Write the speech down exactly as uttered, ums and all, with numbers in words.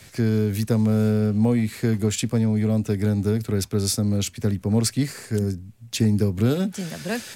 Witam moich gości, panią Jolantę Grędę, która jest prezesem Szpitali Pomorskich. Dzień dobry. Dzień dobry.